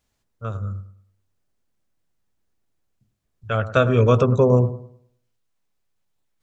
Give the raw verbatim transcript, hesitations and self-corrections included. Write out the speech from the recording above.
हाँ हाँ। डांटता भी होगा तुमको वो।